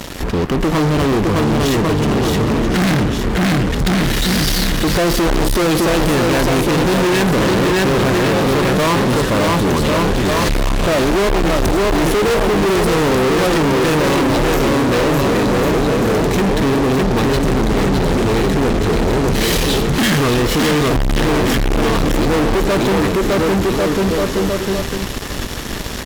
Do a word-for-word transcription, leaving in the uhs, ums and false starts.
또 똑똑한 사람이 똑같이 소위 사이트에 대한 자, 이거, 이거, 소리 부분에서 여러 가지 모델을 만들었는데, 캠트, 만들었는데, 시계가, 이건 똑같은, 똑같은, 똑같은, 똑같은, 똑같은,